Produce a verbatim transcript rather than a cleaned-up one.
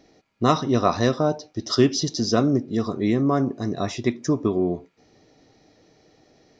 Nach ihrer Heirat betrieb sie zusammen mit ihrem Ehemann ein Architekturbüro.